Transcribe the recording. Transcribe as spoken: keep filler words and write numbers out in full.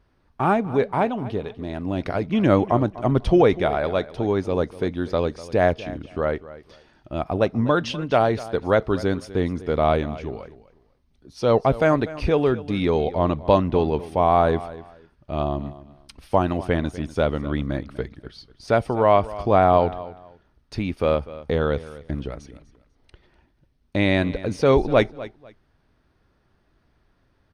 I, w- I don't get it, man. Like, I, you know, I'm a, I'm a toy guy. I like toys. I like figures. I like statues, right? Uh, I like merchandise that represents things that I enjoy. So I found a killer deal on a bundle of five um, Final Fantasy seven Remake figures. Sephiroth, Cloud, Tifa, Aerith, and Jessie. And so, like...